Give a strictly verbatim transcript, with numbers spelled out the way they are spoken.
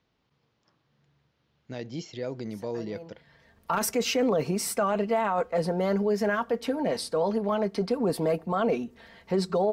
Найди сериал «Ганнибал Лектор». Oskar Schindler, he started out as a man who was an opportunist. All he wanted to do was make money. His goal